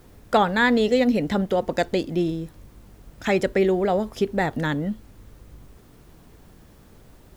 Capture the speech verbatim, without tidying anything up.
ก่อนหน้านี้ก็ยังเห็นทำตัวปกติดีใครจะไปรู้เราว่าคิดแบบนั้น